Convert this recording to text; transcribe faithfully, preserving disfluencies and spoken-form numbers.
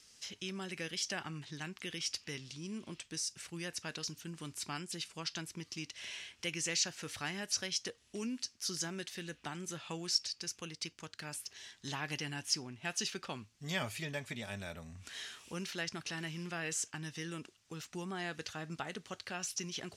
ehemaliger Richter am Landgericht Berlin und bis Frühjahr zweitausendfünfundzwanzig Vorstandsmitglied der Gesellschaft für Freiheitsrechte und zusammen mit Philipp Banse Host des Politikpodcasts Lage der Nation. Herzlich willkommen. Ja, vielen Dank für die Einladung. Und vielleicht noch kleiner Hinweis, Anne Will und Ulf Burmeier betreiben beide Podcasts, die nicht an